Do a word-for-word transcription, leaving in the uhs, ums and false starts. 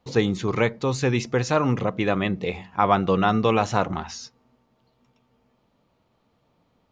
Los insurrectos se dispersaron rápidamente, abandonando las armas.